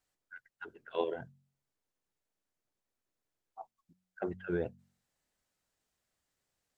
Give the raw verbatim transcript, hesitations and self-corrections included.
Tabii, doğru. Tabii, tabii.